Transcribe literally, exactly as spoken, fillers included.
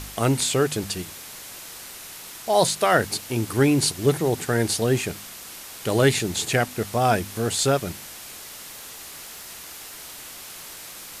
uncertainty. All starts in Green's literal translation, Galatians chapter five, verse seven.